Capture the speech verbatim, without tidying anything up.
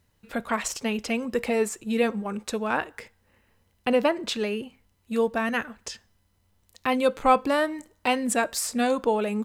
procrastinating because you don't want to work, and eventually you'll burn out. And your problem ends up snowballing